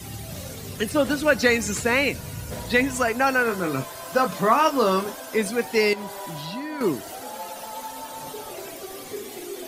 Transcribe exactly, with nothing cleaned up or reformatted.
And so this is what James is saying. James is like, no, no, no, no, no. The problem is within you.